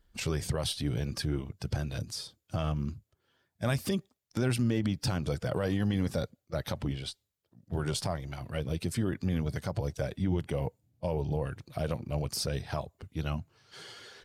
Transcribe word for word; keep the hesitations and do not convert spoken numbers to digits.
actually thrust you into dependence. Um, and I think there's maybe times like that, right? You're meeting with that, that couple you just were just talking about, right? Like if you were meeting with a couple like that, you would go, oh Lord, I don't know what to say, help, you know?